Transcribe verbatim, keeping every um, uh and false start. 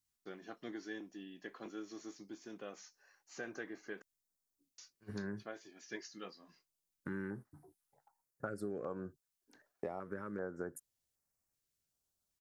Ich habe nur gesehen, die, der Konsensus ist ein bisschen, dass Center gefehlt. Mhm. Ich weiß nicht, was denkst du da so? Mhm. Also, ähm, ja, wir haben ja seit